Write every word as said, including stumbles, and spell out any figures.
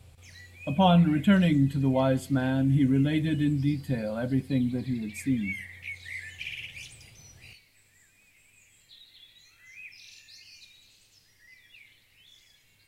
Upon returning to the wise man, he related in detail everything that he had seen.